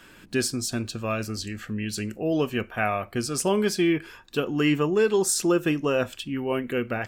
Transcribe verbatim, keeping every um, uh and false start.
disincentivizes you from using all of your power, because as long as you leave a little slivy left, you won't go back